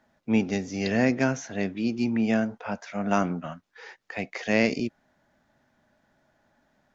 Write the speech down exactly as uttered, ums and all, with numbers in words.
Mi deziregas revidi mian patrolandon kaj krei